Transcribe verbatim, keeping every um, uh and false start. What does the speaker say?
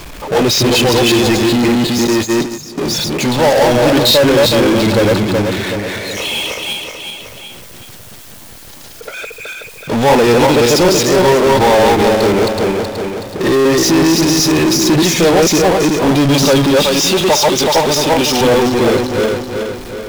On essaie de changer les équipes. Tu vois, on veut le challenge du canal. Voilà, il y a l'impression, c'est et c'est différent, c'est au début ça a été difficile parce que c'est pas possible de jouer avec